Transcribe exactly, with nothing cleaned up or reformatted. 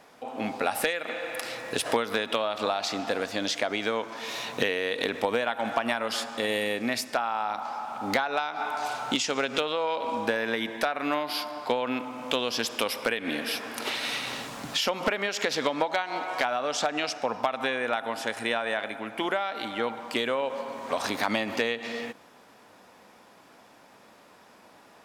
Un placer, después de todas las intervenciones que ha habido, eh, el poder acompañaros eh, en esta gala y sobre todo deleitarnos con todos estos premios. Son premios que se convocan cada dos años por parte de la Consejería de Agricultura y yo quiero, lógicamente,